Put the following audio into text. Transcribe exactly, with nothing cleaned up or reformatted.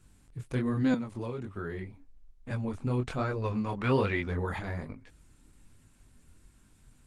If they were men of low degree, and with no title of nobility, they were hanged.